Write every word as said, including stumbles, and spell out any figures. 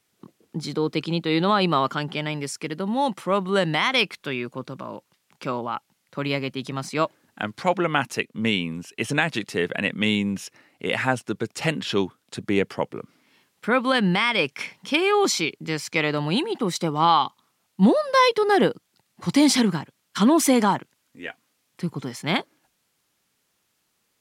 自動的にというのは今は関係ないんですけれども、problematic という言葉を今日は取り上げていきますよ。And problematic means, it's an adjective and it means it has the potential to be a problem. Problematic 形容詞ですけれども、意味としては問題となるポテンシャルがある、可能性がある、yeah. ということですね。